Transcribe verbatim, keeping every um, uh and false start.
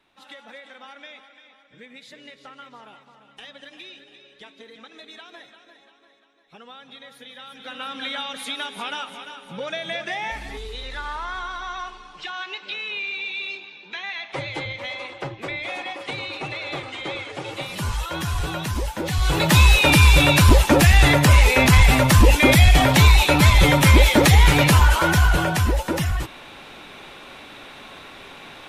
के भरे दरबार में विभीषण ने ताना मारा, ऐ बजरंगी क्या तेरे मन में भी राम है? हनुमान जी ने श्री राम का नाम लिया और सीना फाड़ा, बोले ले दे श्री राम जानकी बैठे हैं मेरे सीने में, श्री राम जानकी बैठे हैं मेरे सीने में।